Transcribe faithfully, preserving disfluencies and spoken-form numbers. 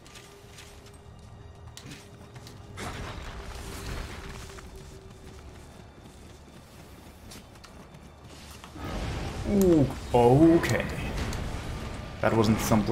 Ooh, okay. That wasn't some